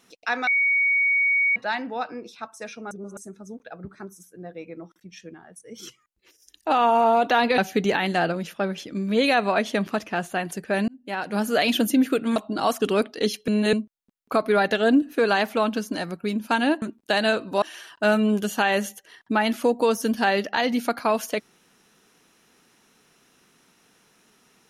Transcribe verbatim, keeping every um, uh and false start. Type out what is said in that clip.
einmal mit deinen Worten, ich habe es ja schon mal so ein bisschen versucht, aber du kannst es in der Regel noch viel schöner als ich. Oh, danke für die Einladung. Ich freue mich mega, bei euch hier im Podcast sein zu können. Ja, du hast es eigentlich schon ziemlich gut in Worten ausgedrückt. Ich bin Copywriterin für Live Launches und Evergreen Funnel. Deine Worte. Ähm, das heißt, mein Fokus sind halt all die Verkaufstexte,